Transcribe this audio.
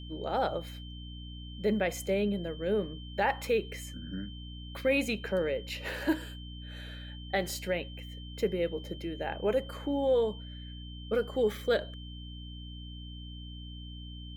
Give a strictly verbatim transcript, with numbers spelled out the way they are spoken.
love than by staying in the room. That takes mm-hmm. crazy courage and strength to be able to do that. What a cool, what a cool flip.